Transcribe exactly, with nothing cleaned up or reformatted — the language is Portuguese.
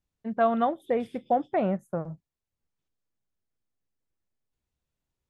Então, não sei se compensa.